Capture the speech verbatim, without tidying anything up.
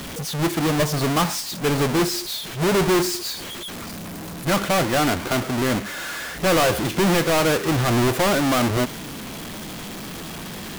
zu dir verlieren, was du so machst, wer du so bist, wo du bist? Ja klar, gerne, kein Problem. Ja, live, ich bin hier gerade in Hannover in meinem Hof.